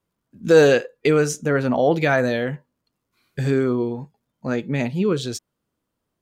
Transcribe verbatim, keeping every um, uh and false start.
the it was there was an old guy there who, like, man, he was just